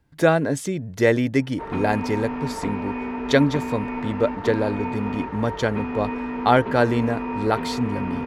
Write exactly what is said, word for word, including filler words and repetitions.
ꯇꯥꯟ ꯑꯁꯤ ꯗꯦꯜꯂꯤꯗꯒꯤ ꯂꯥꯟꯆꯦꯜꯂꯛꯄꯁꯤꯡꯕꯨ ꯆꯪꯖꯐꯝ ꯄꯤꯕ ꯖꯂꯥꯂꯨꯗꯗꯤꯟꯒꯤ ꯃꯆꯥꯅꯨꯄꯥ ꯑꯔꯀꯥꯂꯤꯅ ꯂꯥꯛꯁꯤꯟꯂꯝꯃꯤ꯫